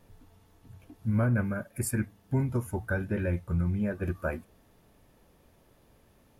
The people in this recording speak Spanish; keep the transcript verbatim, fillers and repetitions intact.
Manama es el punto focal de la economía del país.